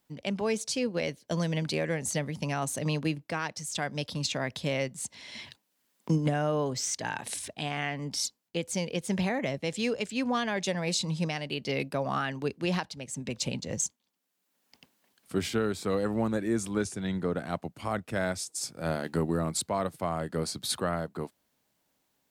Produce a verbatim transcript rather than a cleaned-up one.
And boys too, with aluminum deodorants and everything else. I mean, we've got to start making sure our kids know stuff, and it's it's imperative. If you if you want our generation, humanity, to go on, we, we have to make some big changes. For sure. So everyone that is listening, go to Apple Podcasts. Uh, go. We're on Spotify. Go subscribe. Go